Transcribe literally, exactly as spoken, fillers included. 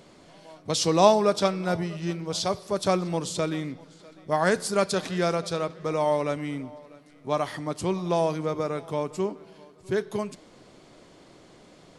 وسلالة النبيين وصفة المرسلين وعترة خيارة رب العالمين ورحمة الله وبركاته. فکر کن